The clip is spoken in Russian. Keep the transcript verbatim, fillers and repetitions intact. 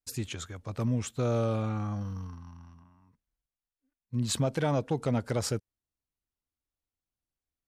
фантастическая, потому что, несмотря на только на красоту,